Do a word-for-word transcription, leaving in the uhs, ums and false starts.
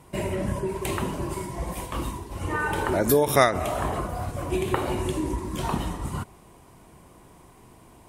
来多看。